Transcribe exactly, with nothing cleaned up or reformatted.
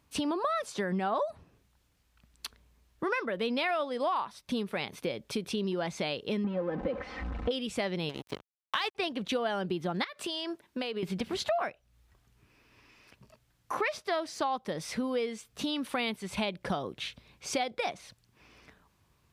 Team a monster, no? Remember, they narrowly lost, Team France did, to Team U S A in the Olympics, eighty-seven eighty-two. I think if Joel Embiid's on that team, maybe it's a different story. Christos Saltis, who is Team France's head coach, said this: